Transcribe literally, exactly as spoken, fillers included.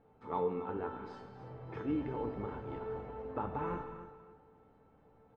Frauen aller Rassen, Krieger und Magier, Barbaren